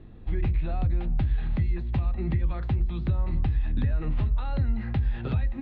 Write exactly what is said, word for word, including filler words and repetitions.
Für die Klage, wie es warten, wir wachsen zusammen, lernen von allen, reißen